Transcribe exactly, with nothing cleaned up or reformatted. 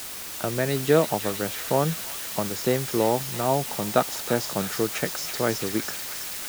A manager of a restaurant on the same floor now conducts pest control checks twice a week